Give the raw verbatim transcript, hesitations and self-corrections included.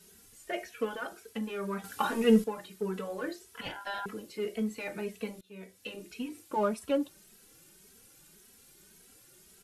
six products and they are worth one hundred and forty-four dollars. I'm going to insert my skincare empties for skin